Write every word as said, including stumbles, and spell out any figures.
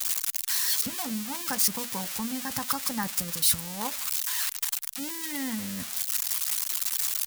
今日本がすごくお米が高くなってるでしょ。うん